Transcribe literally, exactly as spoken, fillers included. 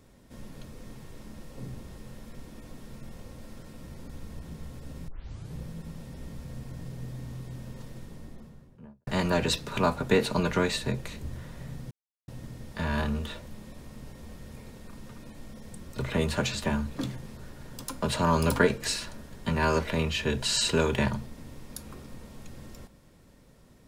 And I just pull up a bit on the joystick and the plane touches down. I'll turn on the brakes and now the plane should slow down.